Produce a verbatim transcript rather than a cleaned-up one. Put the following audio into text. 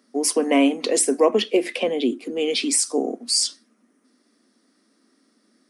Schools were named as the Robert F. Kennedy Community Schools.